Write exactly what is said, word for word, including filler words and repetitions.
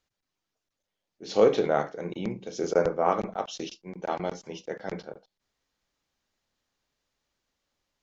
Bis heute nagt an ihm, dass er seine wahren Absichten damals nicht erkannt hat.